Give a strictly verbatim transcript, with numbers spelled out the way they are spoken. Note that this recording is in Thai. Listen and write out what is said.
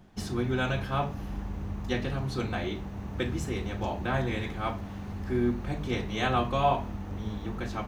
สวยอยู่แล้วนะครับอยากจะทำส่วนไหนเป็นพิเศษเนี่ยบอกได้เลยนะครับคือแพ็กเกจนี้เราก็มียกกระชับ